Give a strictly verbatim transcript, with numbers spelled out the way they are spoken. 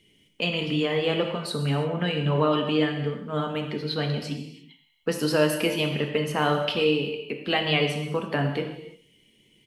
en el día a día lo consume a uno y uno va olvidando nuevamente sus sueños. Y pues tú sabes que siempre he pensado que planear es importante.